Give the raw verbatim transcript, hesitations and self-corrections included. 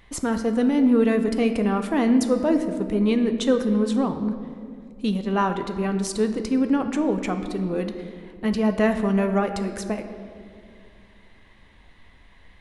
This matter, the men who had overtaken our friends were both of opinion that Chiltern was wrong. He had allowed it to be understood that he would not draw Trumpeton Wood, and he had therefore no right to expect